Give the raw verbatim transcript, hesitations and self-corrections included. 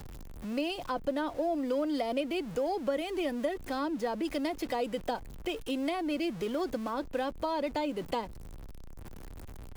में अपना home loan लैने दे दो ब'रें दे अंदर कामयाबी कन्नै चुकाई दित्ता ते इ'न्नै मेरे दिलो दमाग परा भार हटाई दित्ता ऐ।